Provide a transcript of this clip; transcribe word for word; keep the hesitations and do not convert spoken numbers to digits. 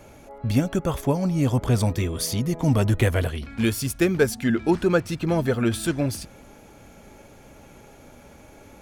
bien que parfois on y ait représenté aussi des combats de cavalerie. Le système bascule automatiquement vers le second cycle.